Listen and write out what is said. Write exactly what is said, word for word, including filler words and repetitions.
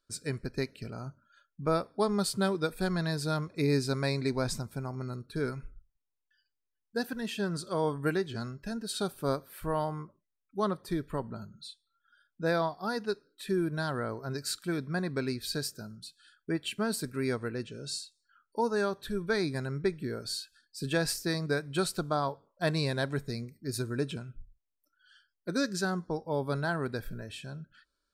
in particular, but one must note that feminism is a mainly Western phenomenon too. Definitions of religion tend to suffer from one of two problems. They are either too narrow and exclude many belief systems, which most agree are religious, or they are too vague and ambiguous, suggesting that just about any and everything is a religion. A good example of a narrow definition